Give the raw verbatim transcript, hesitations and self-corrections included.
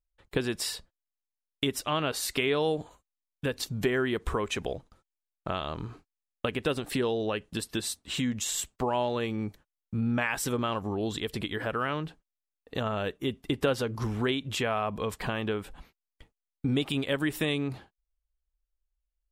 because it's it's on a scale that's very approachable. Um, like it doesn't feel like just this huge, sprawling, massive amount of rules you have to get your head around. Uh, it it does a great job of kind of making everything